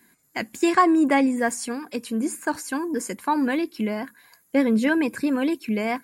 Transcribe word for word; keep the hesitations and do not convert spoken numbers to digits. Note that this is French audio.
La pyramidalisation est une distorsion de cette forme moléculaire vers une géométrie moléculaire